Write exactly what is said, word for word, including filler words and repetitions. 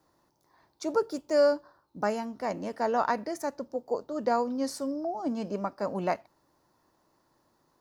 Cuba kita bayangkan ya, kalau ada satu pokok tu daunnya semuanya dimakan ulat.